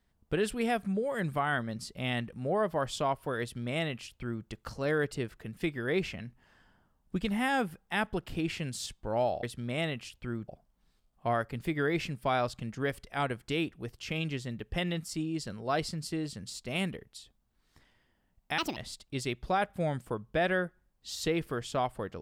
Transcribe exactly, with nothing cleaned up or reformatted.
But as we have more environments and more of our software is managed through declarative configuration, we can have application sprawl is managed through. Our configuration files can drift out of date with changes in dependencies and licenses and standards. Atomist is a platform for better, safer software delivery.